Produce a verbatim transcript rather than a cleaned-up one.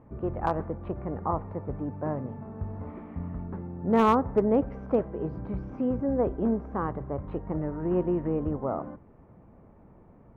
get out of the chicken after the deboning. Now the next step is to season the inside of that chicken really, really well.